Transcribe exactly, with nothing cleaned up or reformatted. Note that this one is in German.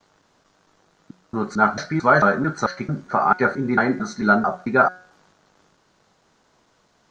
Nur nach dem Spiel zwei Seiten gezeigt, Verein der in den Land Absieger